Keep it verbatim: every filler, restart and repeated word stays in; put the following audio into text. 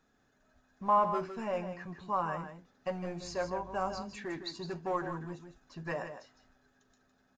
Ma Bufang complied and moved several thousand troops to the border with Tibet.